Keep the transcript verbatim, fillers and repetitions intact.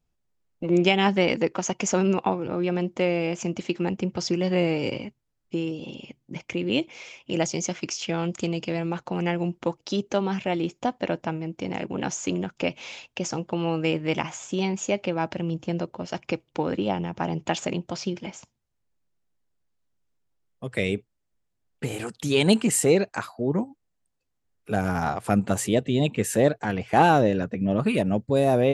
llenas de, de cosas que son ob- obviamente científicamente imposibles de, de describir, y la ciencia ficción tiene que ver más con algo un poquito más realista, pero también tiene algunos signos que, que son como de, de la ciencia que va permitiendo cosas que podrían aparentar ser imposibles. Ok, pero tiene que ser, a juro, la fantasía tiene que ser alejada de la tecnología. No puede haber